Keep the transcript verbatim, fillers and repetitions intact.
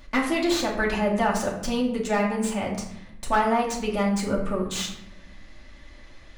After the shepherd had thus obtained the dragon's head, twilight began to approach.